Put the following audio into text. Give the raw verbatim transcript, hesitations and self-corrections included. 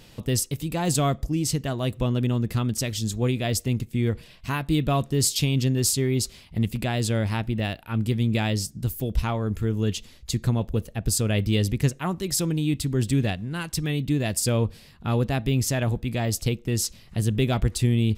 this. If you guys are, please hit that like button. Let me know in the comment sections, what do you guys think? If you're happy about this change in this series, and if you guys are happy that I'm giving you guys the full power and privilege to come up with episode ideas, because I don't think so many YouTubers do that. Not too many do that. So uh, with that being said, I hope you guys take this as a big opportunity